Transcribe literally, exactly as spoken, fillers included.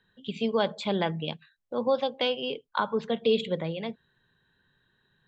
किसी को अच्छा लग गया, तो हो सकता है कि आप उसका टेस्ट बताइए ना।